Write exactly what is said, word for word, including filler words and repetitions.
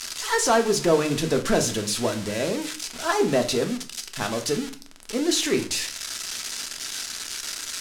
As I was going to the president's one day, I met him, Hamilton, in the street.